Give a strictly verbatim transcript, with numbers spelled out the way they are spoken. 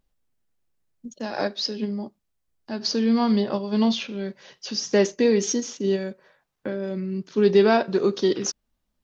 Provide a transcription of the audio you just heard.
Ça, absolument. Absolument, mais en revenant sur, heu, sur cet aspect aussi, c'est, heu, hem, pour le débat de OK, est-ce